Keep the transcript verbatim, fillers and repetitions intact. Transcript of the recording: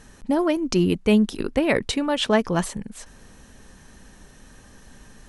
No, indeed, thank you. They are too much like lessons.